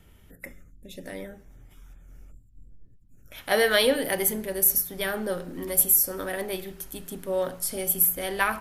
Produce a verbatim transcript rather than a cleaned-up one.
Ok, vegetariano. Vabbè, ma io ad esempio adesso studiando ne esistono veramente di tutti i tipi, tipo, cioè esiste latte